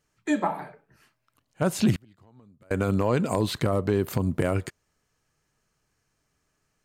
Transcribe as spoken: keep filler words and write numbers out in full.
überall. Herzlich willkommen bei einer neuen Ausgabe von Berg